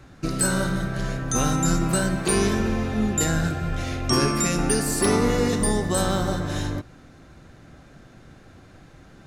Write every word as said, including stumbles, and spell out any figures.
ta và ngàn vạn tiếng đàn lời khen Đức Giê-hô-va.